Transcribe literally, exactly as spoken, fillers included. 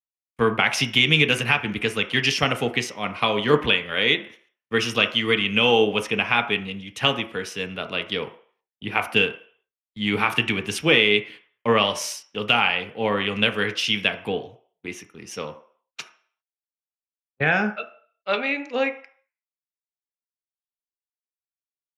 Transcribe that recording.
For backseat gaming, it doesn't happen because like you're just trying to focus on how you're playing, right? Versus like you already know what's gonna happen, and you tell the person that like, yo, you have to you have to do it this way, or else you'll die, or you'll never achieve that goal, basically. So Yeah. I mean, like